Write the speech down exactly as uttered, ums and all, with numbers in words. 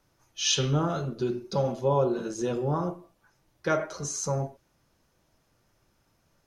Chemin de Tanvol, zéro un, quatre cent